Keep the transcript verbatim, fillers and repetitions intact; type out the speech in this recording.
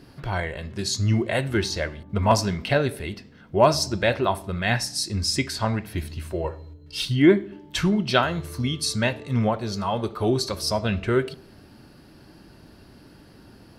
empire and this new adversary, the Muslim Caliphate, was the Battle of the Masts in six hundred fifty-four. Here, two giant fleets met in what is now the coast of southern Turkey.